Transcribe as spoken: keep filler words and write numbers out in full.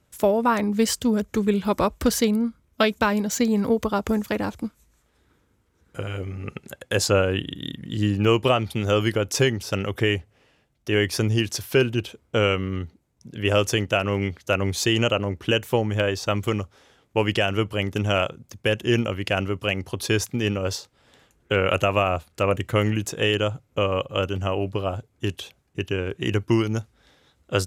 forvejen vidste du, at du ville hoppe op på scenen, og ikke bare ind og se en opera på en fredag aften? Øhm, altså, i, i nødbremsen havde vi godt tænkt sådan, okay, det er jo ikke sådan helt tilfældigt. Øhm, vi havde tænkt, der er nogle, der er nogle scener, der er nogle platforme her i samfundet, hvor vi gerne vil bringe den her debat ind, og vi gerne vil bringe protesten ind også. Øh, og der var, der var Det Kongelige Teater og, og den her opera et, et, et, et af budene. Og